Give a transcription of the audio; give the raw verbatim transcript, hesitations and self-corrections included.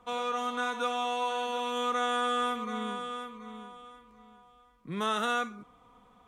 ندارم محبت